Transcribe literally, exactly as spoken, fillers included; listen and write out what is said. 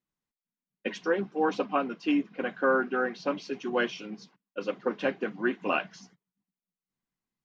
Extreme force upon the teeth can occur during some situations as a protective reflex.